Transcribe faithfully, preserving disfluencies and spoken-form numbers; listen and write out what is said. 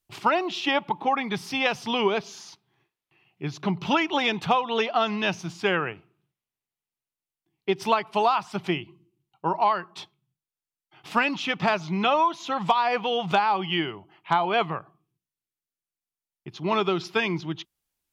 friendship, according to C S Lewis, is completely and totally unnecessary. It's like philosophy or art. Friendship has no survival value. However, it's one of those things which